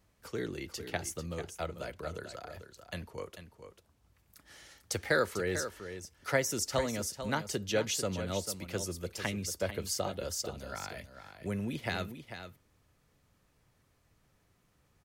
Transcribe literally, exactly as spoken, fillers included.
clearly to clearly cast the mote cast out of thy brother's eye, eye. End quote. End quote. To paraphrase, to paraphrase, Christ is telling Christ us telling not us to judge not someone to judge else someone because else of the because tiny of the speck tiny of sawdust, sawdust in their eye, in their eye. When we have, when we have